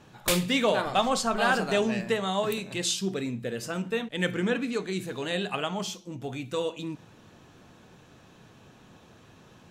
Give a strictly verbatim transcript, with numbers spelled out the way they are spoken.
Contigo vamos, vamos a hablar vamos a de un tema hoy que es súper interesante. En el primer vídeo que hice con él hablamos un poquito... In